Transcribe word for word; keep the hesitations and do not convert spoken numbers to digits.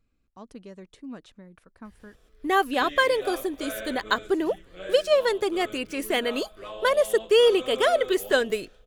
నా వ్యాపారం కోసం తీసుకున్న అప్పును విజయవంతంగా తీర్చేశానని మనసు తేలికగా అనిపిస్తోంది.